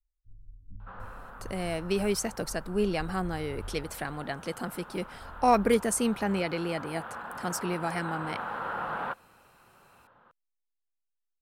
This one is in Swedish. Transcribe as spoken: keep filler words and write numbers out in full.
Vi har ju sett också att William, han har ju klivit fram ordentligt. Han fick ju avbryta sin planerade ledighet. Han skulle ju vara hemma med